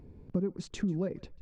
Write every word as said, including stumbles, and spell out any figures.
But it was too late.